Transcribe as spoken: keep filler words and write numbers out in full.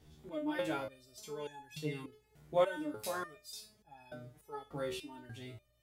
what my job is, is to really understand what are the requirements uh, for operational energy,